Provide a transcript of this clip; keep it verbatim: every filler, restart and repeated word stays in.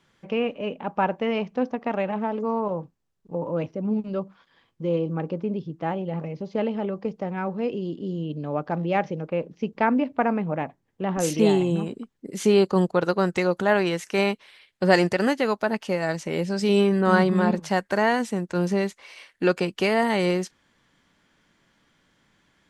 Que eh, aparte de esto, esta carrera es algo, o, o este mundo del marketing digital y las redes sociales es algo que está en auge y, y no va a cambiar, sino que si cambia es para mejorar las habilidades, ¿no? Sí, sí, concuerdo contigo, claro, y es que, o sea, el internet llegó para quedarse, eso sí, no hay Ujú. marcha atrás, entonces lo que queda es